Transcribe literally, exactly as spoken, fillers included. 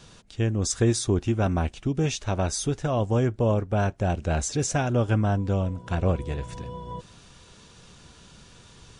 که نسخه صوتی و مکتوبش توسط آوای باربد در دسترس علاقه‌مندان قرار گرفته.